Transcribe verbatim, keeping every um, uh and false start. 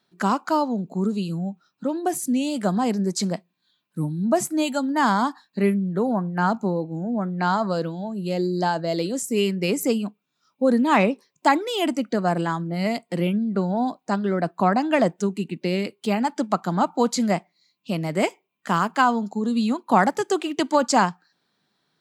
காக்காவும் குருவியும் ரொம்ப ஸ்நேகமா இருந்துச்சுங்க. ரொம்ப ஸ்நேகம்னா ரெண்டும் ஒன்னா போகும், ஒன்னா வரும், எல்லா வேலையும் சேர்ந்தே செய்யும். ஒரு நாள் தண்ணி எடுத்துக்கிட்டு வரலாம்னு ரெண்டும் தங்களோட குடங்களை தூக்கிக்கிட்டு கிணத்து பக்கமா போச்சுங்க. என்னது, காக்காவும் குருவியும் குடத்தை தூக்கிக்கிட்டு போச்சா?